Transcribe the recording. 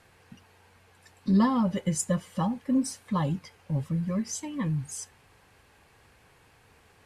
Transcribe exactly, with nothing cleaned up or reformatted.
Love is the falcon's flight over your sands.